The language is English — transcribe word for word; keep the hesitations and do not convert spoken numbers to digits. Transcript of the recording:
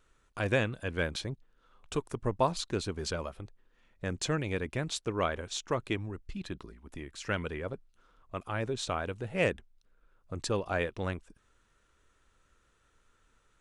I then, advancing, took the proboscis of his elephant, and turning it against the rider, struck him repeatedly with the extremity of it on either side of the head, until I at length